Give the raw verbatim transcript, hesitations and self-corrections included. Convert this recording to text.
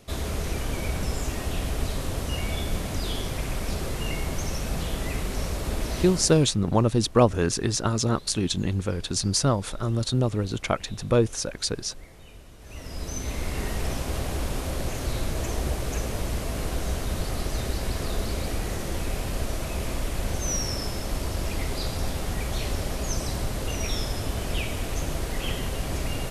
Feels certain that one of his brothers is as absolute an invert as himself, and that another is attracted to both sexes.